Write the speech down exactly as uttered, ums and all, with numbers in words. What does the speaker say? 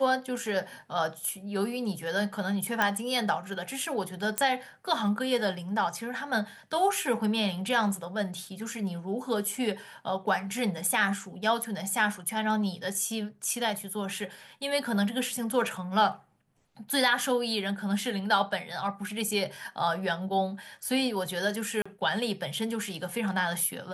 说就是呃，去由于你觉得可能你缺乏经验导致的，这是我觉得在各行各业的领导，其实他们都是会面临这样子的问题，就是你如何去呃管制你的下属，要求你的下属去按照你的期期待去做事，因为可能这个事情做成了。最大受益人可能是领导本人，而不是这些呃员工，所以我觉得就是管理本身就是一个非常大的学问。